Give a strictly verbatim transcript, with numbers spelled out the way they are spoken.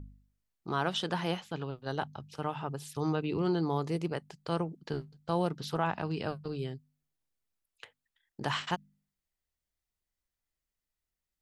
معرفش ده هيحصل ولا لأ بصراحة، بس هما بيقولوا ان المواضيع دي بقت تتطور تتطور بسرعة قوي قوي يعني. ده حتى